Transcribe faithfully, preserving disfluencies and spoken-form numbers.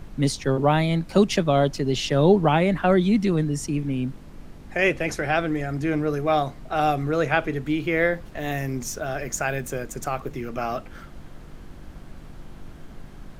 Mister Ryan Kochevar to the show. Ryan, how are you doing this evening? Hey, thanks for having me. I'm doing really well. I'm really happy to be here and uh, excited to, to talk with you about